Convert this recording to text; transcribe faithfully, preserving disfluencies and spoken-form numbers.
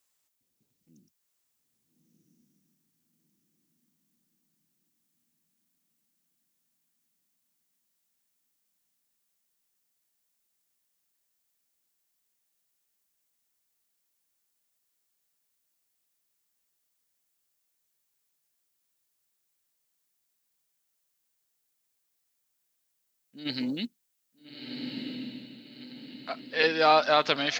Hum. Uhum. Ah, ele ela ela também